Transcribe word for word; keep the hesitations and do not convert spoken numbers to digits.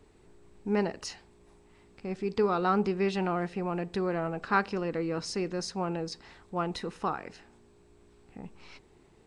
minute. Okay, if you do a long division or if you want to do it on a calculator, you'll see this one is one to five. Okay.